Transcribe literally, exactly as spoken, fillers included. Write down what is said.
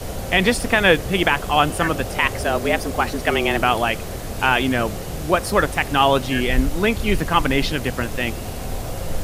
And just to kind of piggyback on some of the tech, so we have some questions coming in about like, uh, you know, what sort of technology, and Link used a combination of different things.